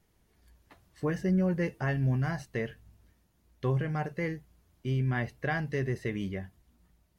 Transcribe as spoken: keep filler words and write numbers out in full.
Fue señor de Almonaster, Torre Martel y maestrante de Sevilla.